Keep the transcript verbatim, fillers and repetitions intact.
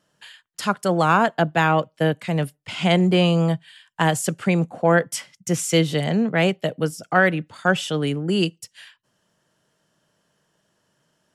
talked a lot about the kind of pending uh, Supreme Court decision, right, that was already partially leaked